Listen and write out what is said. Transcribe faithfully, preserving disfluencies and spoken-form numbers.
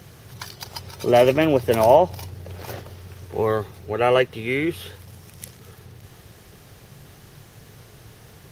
Leatherman with an awl, or what I like to use,